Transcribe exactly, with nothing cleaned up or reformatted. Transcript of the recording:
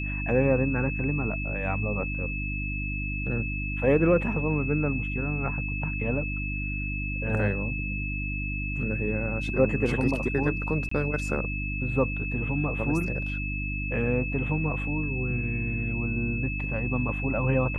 اجي ارن عليها اكلمها، لا هي عامله له اعتراض. مم. فهي دلوقتي حصل ما بيننا المشكله، انا كنت احكيها لك. آه، ايوه، اللي هي دلوقتي عشان التليفون مشاكل كتير مقفول. بتكون غير سبب. بالظبط التليفون ما مقفول. بستاهلش. آه، التليفون مقفول و... والنت تقريبا مقفول، او هي